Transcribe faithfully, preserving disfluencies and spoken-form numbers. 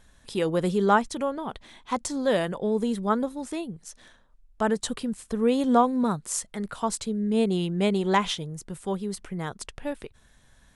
Pinocchio, whether he liked it or not, had to learn all these wonderful things. But it took him three long months and cost him many, many lashings before he was pronounced perfect.